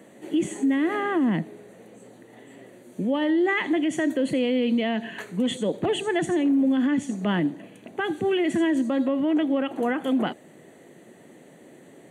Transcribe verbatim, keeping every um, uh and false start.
is not. Wala nagasanto sa niya gusto. Post mo na sa mga husband. Pagpuli sa husband, babaw nagwarak-warak ang ba?